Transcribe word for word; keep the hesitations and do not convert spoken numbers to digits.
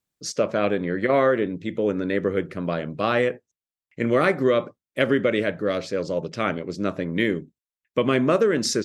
stuff out in your yard and people in the neighborhood come by and buy it. And where I grew up, everybody had garage sales all the time. It was nothing new. But my mother insisted